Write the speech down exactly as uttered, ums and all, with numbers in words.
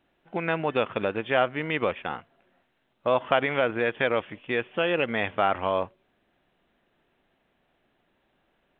گونه مداخلات جوی می باشند. آخرین وضعیت ترافیکی سایر محورها